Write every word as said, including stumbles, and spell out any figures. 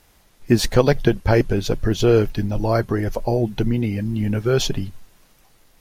His collected papers are preserved in the library of Old Dominion University.